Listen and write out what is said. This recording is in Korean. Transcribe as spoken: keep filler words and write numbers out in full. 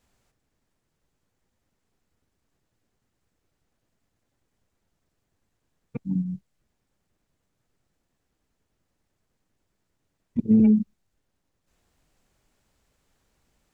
음, 음.